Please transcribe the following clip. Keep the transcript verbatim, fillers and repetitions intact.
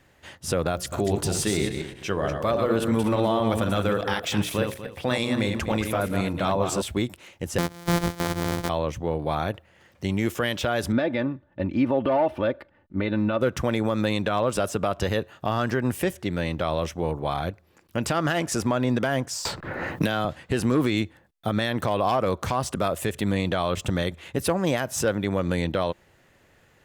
So that's cool to see. Gerard Butler is moving along with another action flick. Plane made twenty-five million dollars this week. It's at dollars worldwide. The new franchise Megan, an evil doll flick, made another twenty-one million dollars. That's about to hit one hundred fifty million dollars worldwide. And Tom Hanks is Money in the Banks. Now, his movie, A Man Called Otto, cost about fifty million dollars to make. It's only at seventy-one million dollars.